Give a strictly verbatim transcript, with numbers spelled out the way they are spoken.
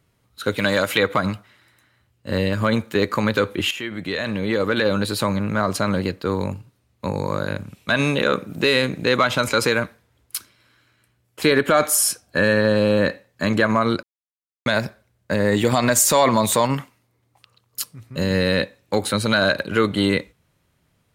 ska kunna göra fler poäng. Eh, har inte kommit upp i tjugo ännu, gör väl det under säsongen med all sannolikhet. Och, och, eh, men ja, det, det är bara en känsla att se det. Tredje plats, eh, en gammal med eh, Johannes Salmonsson. Mm-hmm. Eh, också en sån där ruggig